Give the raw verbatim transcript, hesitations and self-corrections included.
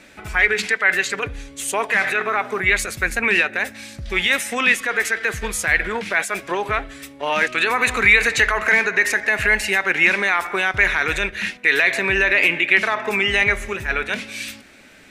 Five step adjustable shock absorber आपको rear suspension मिल जाता है। तो ये फुल इसका देख सकते हैं full side view passion pro का। और तो जब आप इसको रियर से चेकआउट करेंगे तो देख सकते हैं फ्रेंड्स यहाँ पे रियर में आपको यहाँ पे हैलोजन टेल लाइट से मिल जाएगा, इंडिकेटर आपको मिल जाएंगे फुल हैलोजन।